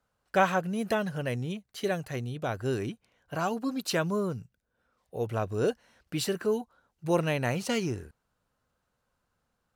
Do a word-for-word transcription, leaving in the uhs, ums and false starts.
गाहागनि दान होनायनि थिरांथानि बागै रावबो मिथियामोन, अब्लाबो बिसोरखौ बरनायनाय जायो।